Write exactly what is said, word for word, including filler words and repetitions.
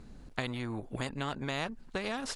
And you went not mad, they asked.